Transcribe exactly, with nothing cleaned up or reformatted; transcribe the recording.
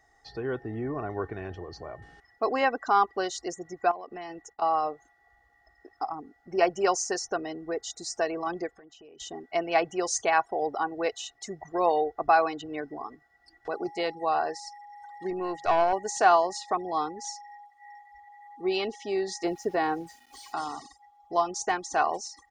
Stay here at the U, and I work in Angela's lab. What we have accomplished is the development of um, the ideal system in which to study lung differentiation and the ideal scaffold on which to grow a bioengineered lung. What we did was removed all the cells from lungs, reinfused into them uh, lung stem cells,